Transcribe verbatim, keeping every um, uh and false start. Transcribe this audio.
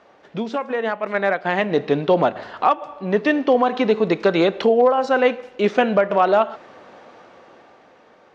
दूसरा प्लेयर यहाँ पर मैंने रखा है नितिन तोमर। अब नितिन तोमर की देखो दिक्कत ये थोड़ा सा लाइक इफ एंड बट वाला